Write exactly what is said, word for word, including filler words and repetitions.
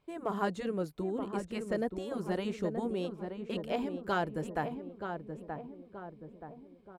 مہاجر مزدور اس کے صنعتی و زرعی شعبوں میں ایک اہم کار دستہ ہے۔